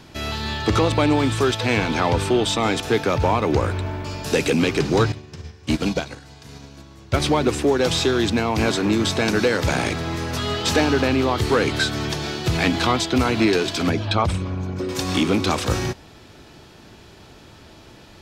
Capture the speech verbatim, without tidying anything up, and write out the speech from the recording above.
Because by knowing firsthand how a full-size pickup ought to work, they can make it work even better. That's why the Ford F-Series now has a new standard airbag, standard anti-lock brakes, and constant ideas to make tough even tougher.